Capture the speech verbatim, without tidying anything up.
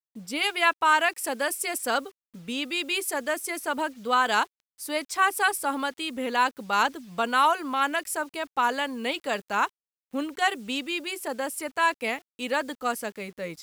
जे व्यापारक सदस्यसभ बीबीबी सदस्यसभक द्वारा स्वेच्छासँ सहमति भेलाक बाद बनाओल मानकसभकेँ पालन नहि करताह हुनकर बीबीबी सदस्यताकेँ ई रद्द कऽ सकैत अछि।